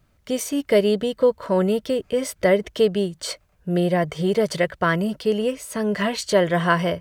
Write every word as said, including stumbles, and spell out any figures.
किसी करीबी को खोने के इस दर्द के बीच मेरा धीरज रख पाने के लिए संघर्ष चल रहा है।